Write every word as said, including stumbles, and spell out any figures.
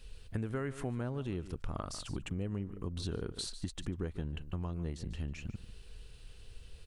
And the very formality of the past which memory observes is to be reckoned among these intentions.